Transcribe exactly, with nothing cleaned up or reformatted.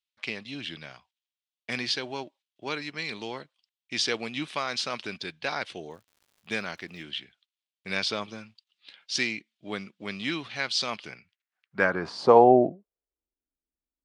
can't use you now. And he said, well, what do you mean, Lord? He said, when you find something to die for, then I can use you. Isn't that something? See, when when you have something that is so